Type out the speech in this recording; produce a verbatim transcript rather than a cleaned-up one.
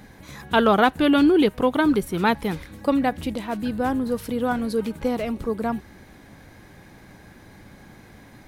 Alors, rappelons-nous les programmes de ce matin. Comme d'habitude, Habiba, nous offrirons à nos auditeurs un programme